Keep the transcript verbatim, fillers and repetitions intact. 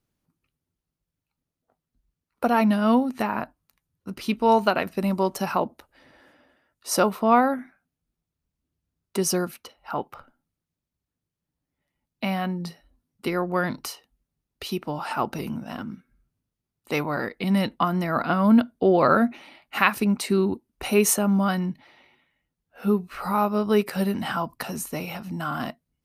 But I know that the people that I've been able to help so far deserved help. And there weren't people helping them. They were in it on their own or having to pay someone who probably couldn't help because they have not